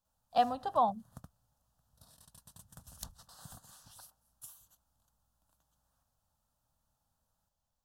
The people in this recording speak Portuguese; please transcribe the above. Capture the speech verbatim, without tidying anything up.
É muito bom.